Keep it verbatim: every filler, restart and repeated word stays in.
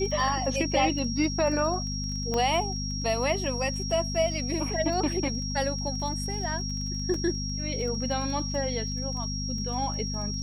Ah, Est-ce que tu as eu des buffalo? Ouais, bah ouais, je vois tout à fait les buffalo, les buffalo compensés là. Oui, et au bout d'un moment, tu sais, il y a toujours un trou dedans et t'as un petit